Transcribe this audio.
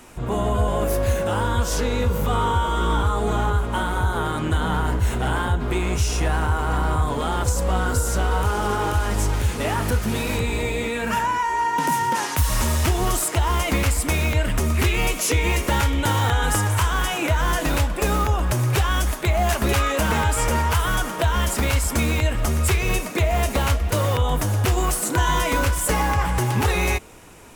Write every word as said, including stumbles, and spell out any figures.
Оживала она, обещала спасать этот мир. Пускай весь мир кричит о нас, а я люблю, как в первый раз, отдать весь мир тебе готов. Пусть знают все мы.